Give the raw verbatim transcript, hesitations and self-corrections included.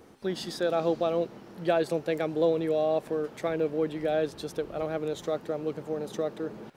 Please, she said, I hope I don't, you guys don't think I'm blowing you off or trying to avoid you guys. Just that I don't have an instructor. I'm looking for an instructor.